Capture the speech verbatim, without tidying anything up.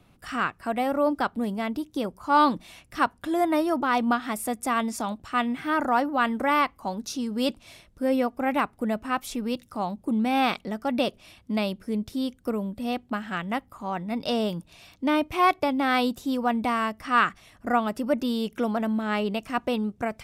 ค่ะเขาได้ร่วมกับหน่วยงานที่เกี่ยวข้องขับเคลื่อนนโยบายมหัศจรรย์ สองพันห้าร้อย วันแรกของชีวิตเพื่อยกระดับคุณภาพชีวิตของคุณแม่และก็เด็กในพื้นที่กรุงเทพมหานครนั่นเองนายแพทย์ดนัย ทีวันดาค่ะรองอธิบดีกรมอนามัยนะคะเป็นประ